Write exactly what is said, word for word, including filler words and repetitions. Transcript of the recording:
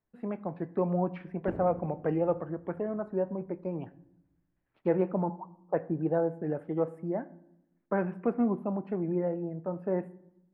sí me conflictó mucho, siempre estaba como peleado porque pues era una ciudad muy pequeña y había como muchas actividades de las que yo hacía, pero después me gustó mucho vivir ahí, entonces